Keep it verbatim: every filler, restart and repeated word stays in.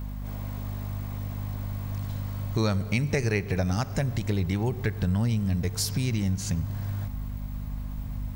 who am integrated and authentically devoted to knowing and experiencing